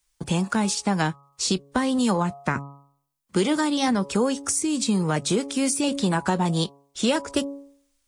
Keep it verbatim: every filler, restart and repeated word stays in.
展開したが、失敗に終わった。ブルガリアの教育水準はじゅうきゅうせいきなかばに飛躍的